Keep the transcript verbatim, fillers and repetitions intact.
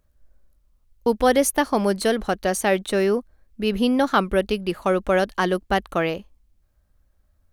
উপদেষ্টা সমুজ্জ্বল ভট্টাচাৰ্যইও বিভিন্ন সাম্প্ৰতিক দিশৰ ওপৰত আলোকপাত কৰে